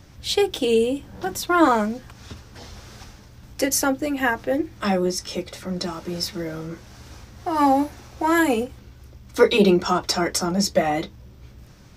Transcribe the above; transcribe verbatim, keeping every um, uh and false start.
Shiki, what's wrong? Did something happen? I was kicked from Dobby's room. Oh, why? For eating Pop-Tarts on his bed.